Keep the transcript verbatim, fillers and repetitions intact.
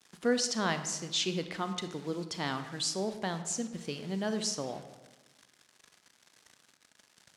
The first time since she had come to the little town, her soul found sympathy in another soul.